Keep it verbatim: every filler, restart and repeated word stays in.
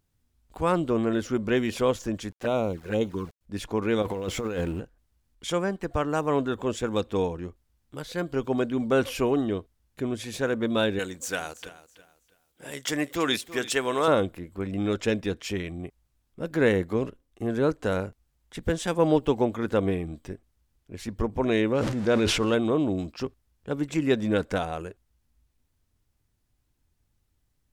Quando nelle sue brevi soste in città Gregor discorreva con la sorella, sovente parlavano del conservatorio, ma sempre come di un bel sogno che non si sarebbe mai realizzato. Ai genitori spiacevano anche quegli innocenti accenni, ma Gregor in realtà ci pensava molto concretamente e si proponeva di dare solenne annuncio la vigilia di Natale.